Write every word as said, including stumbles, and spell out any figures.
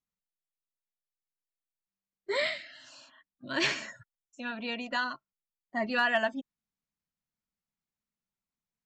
Ma massima priorità è arrivare alla fine.